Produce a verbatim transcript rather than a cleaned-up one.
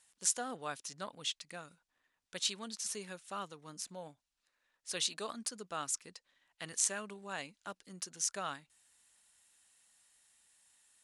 The star wife did not wish to go, but she wanted to see her father once more. So she got into the basket, and it sailed away up into the sky.